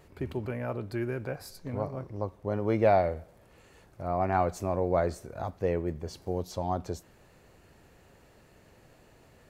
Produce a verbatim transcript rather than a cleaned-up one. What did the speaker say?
people being able to do their best. You know, well, like look, when we go, uh, I know it's not always up there with the sports scientists.